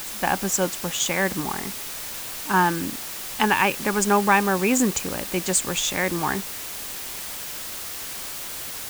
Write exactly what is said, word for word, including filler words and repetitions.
the episodes were shared more. Um, and I there was no rhyme or reason to it. They just were shared more.